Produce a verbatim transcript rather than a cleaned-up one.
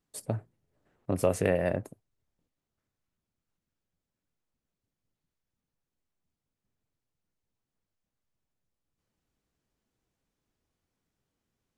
Sta- Non so se...